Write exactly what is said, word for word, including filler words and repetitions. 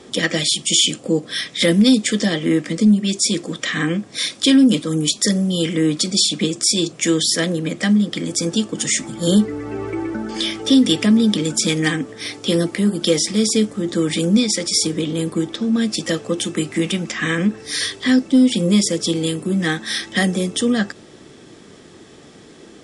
加大是就是个人内出大率盘的你别自古堂，这路你都你真你率这的是别自就三你们当年给了真的古做属于。天地当年给了真人，天个票个 gas 来些古都人内啥就是为连古托马吉他古做被决定堂，他对人内啥就连古那，蓝天中了。